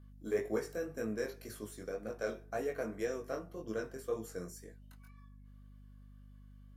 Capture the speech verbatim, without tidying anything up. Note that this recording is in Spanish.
Le cuesta entender que su ciudad natal haya cambiado tanto durante su ausencia.